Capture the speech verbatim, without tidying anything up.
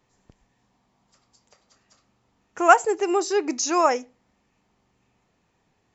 классный ты мужик джой